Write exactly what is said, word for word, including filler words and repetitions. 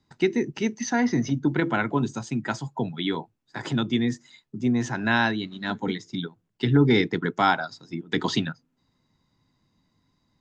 ¿Qué te, qué te sabes en sí tú preparar cuando estás en casos como yo? O sea, que no tienes, no tienes a nadie ni nada por el estilo. ¿Qué es lo que te preparas, así, o te cocinas?